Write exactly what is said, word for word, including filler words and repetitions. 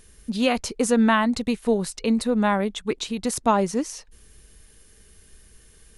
Yet is a man to be forced into a marriage which he despises?